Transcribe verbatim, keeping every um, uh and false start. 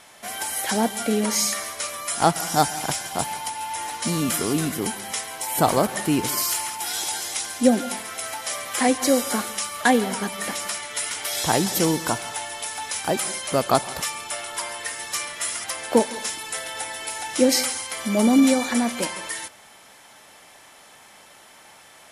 触ってよし。あははは。いいぞいいぞ。触ってよし。よん、隊長か。あいあがった。隊長か。はい、わかった。ご、よし、物見を放て。